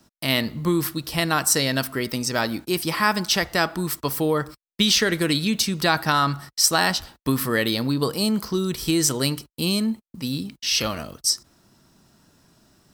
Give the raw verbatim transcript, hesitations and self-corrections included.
And Boof, we cannot say enough great things about you. If you haven't checked out Boof before, be sure to go to youtube.com slash Booferetti, and we will include his link in the show notes.